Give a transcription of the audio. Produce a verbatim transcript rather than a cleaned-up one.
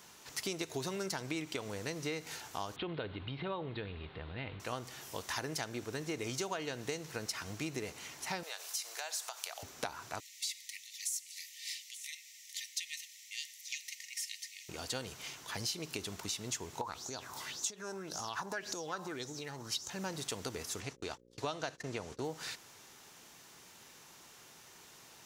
특히 이제 고성능 장비일 경우에는 이제 어, 좀 더 이제 미세화 공정이기 때문에 이런 뭐 다른 장비보다 이제 레이저 관련된 그런 장비들의 사용량이 증가할 수밖에 없다라고 보시면 될 것 같습니다. 그런 관점에서 보면 이오테크닉스 같은 경우 여전히 관심 있게 좀 보시면 좋을 것 같고요. 최근 어, 한 달 동안 이제 외국인이 한 이십팔만 주 정도 매수를 했고요. 기관 같은 경우도